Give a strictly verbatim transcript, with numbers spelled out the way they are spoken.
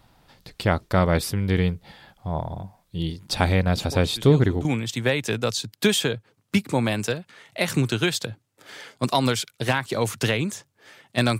특히 아까 말씀드린 어, 이 자해나 자살 시도 그리고 doen is die weten dat ze tussen piekmomenten echt moeten rusten. Want anders raak je overtraind en dan